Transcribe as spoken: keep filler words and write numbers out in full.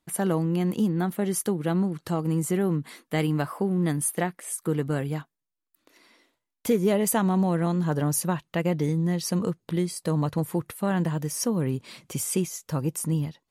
salongen innanför det stora mottagningsrum där invasionen strax skulle börja. Tidigare samma morgon hade de svarta gardiner som upplyste om att hon fortfarande hade sorg till sist tagits ner.